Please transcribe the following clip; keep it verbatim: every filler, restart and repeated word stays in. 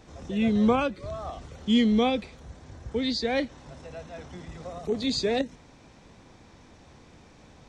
You mug. You mug. What did you say? I said I know who you are. What did you say?